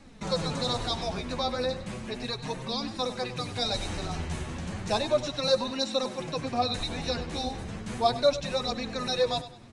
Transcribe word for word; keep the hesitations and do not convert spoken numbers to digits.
काम होइतबा बेले एथिरे खूब कम सरकारी टंका लागितला। चारि वर्ष तले भुवनेश्वर पूर्त विभाग डिविजन टू क्वार्टर स्टीर नवीकरण रे